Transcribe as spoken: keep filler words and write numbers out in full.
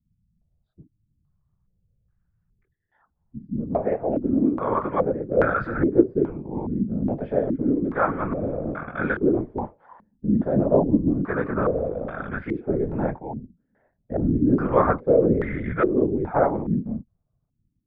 صحيح. قرارات العمل يبقى أساسا يكسل ويبقى متشائم شوية ويقول لك يا عم أنا ألف بالأخبار إن كان أول كده كده مفيش حاجة هناك. يعني الواحد فعلا يجرب ويحاول